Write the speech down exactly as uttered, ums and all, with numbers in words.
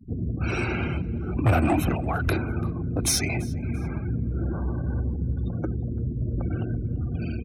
But I don't know if it'll work. Let's see.